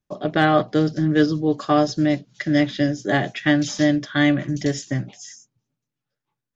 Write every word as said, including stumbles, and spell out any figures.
about those invisible cosmic connections that transcend time and distance.